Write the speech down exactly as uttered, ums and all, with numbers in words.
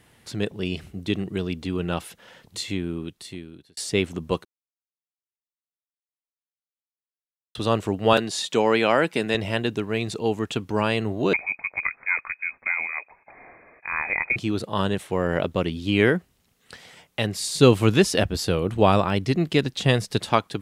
ultimately didn't really do enough to to, to save the book. This was on for one story arc and then handed the reins over to Brian Wood. He was on it for about a year. And so for this episode, while I didn't get a chance to talk to